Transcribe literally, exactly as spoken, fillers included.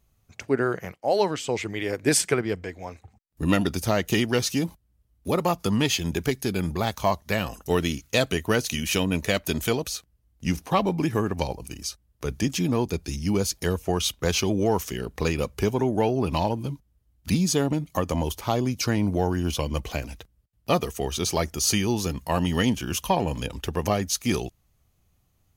Twitter, and all over social media. This is going to be a big one. Remember the Thai cave rescue? What about the mission depicted in Black Hawk Down, or the epic rescue shown in Captain Phillips? You've probably heard of all of these, but did you know that the U S Air Force Special Warfare played a pivotal role in all of them? These airmen are the most highly trained warriors on the planet. Other forces like the SEALs and Army Rangers call on them to provide skills